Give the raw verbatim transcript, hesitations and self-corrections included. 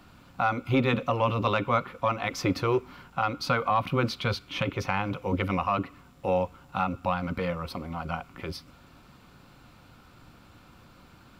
Um, he did a lot of the legwork on X C Tool, um, so afterwards just shake his hand or give him a hug or um, buy him a beer or something like that. Because